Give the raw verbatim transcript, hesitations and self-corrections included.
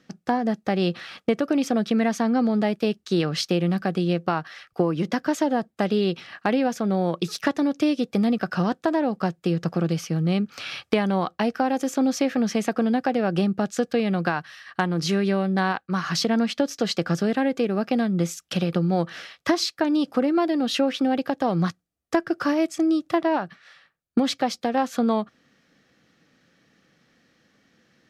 っただったりで、特にその木村さんが問題提起をしている中で言えば、こう豊かさだったり、あるいはその生き方の定義って何か変わっただろうかっていうところですよね。で、あの相変わらずその政府の政策の中では原発というのがあの重要な、まあ、柱の一つとして数えられているわけなんですけれども、確かにこれまでの消費のあり方を全く変えずにいたら、もしかしたらその